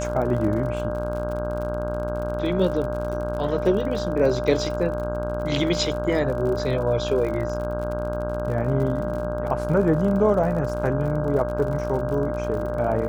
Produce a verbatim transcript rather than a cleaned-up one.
küçük hali gibi bir şey. Duymadım. Anlatabilir misin birazcık? Gerçekten ilgimi çekti yani bu senin Varşova gezisi. Yani aslında dediğin doğru, aynen Stalin'in bu yaptırmış olduğu şey, yani